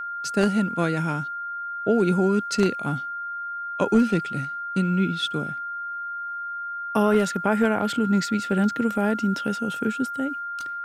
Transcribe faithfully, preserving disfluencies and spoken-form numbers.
sted hen, hvor jeg har ro i hovedet til at, at udvikle en ny historie. Og jeg skal bare høre dig afslutningsvis, hvordan skal du fejre din tres års fødselsdag?